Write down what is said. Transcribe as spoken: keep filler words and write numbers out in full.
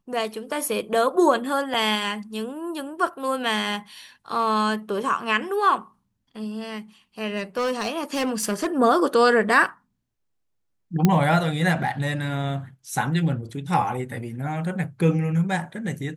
và chúng ta sẽ đỡ buồn hơn là những những vật nuôi mà ờ, tuổi thọ ngắn đúng không? À, hay là tôi thấy là thêm một sở thích mới của tôi rồi đó. Đúng rồi đó, tôi nghĩ là bạn nên ờ, sắm cho mình một chú thỏ đi, tại vì nó rất là cưng luôn đó bạn, rất là dễ